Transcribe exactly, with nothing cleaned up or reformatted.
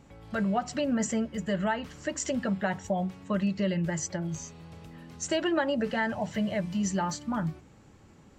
But what's been missing is the right fixed income platform for retail investors. Stable Money began offering F Ds last month.